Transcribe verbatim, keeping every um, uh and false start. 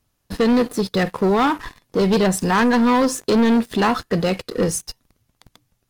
befindet sich der Chor, der wie das Lagerhaus innen flach gedeckt ist.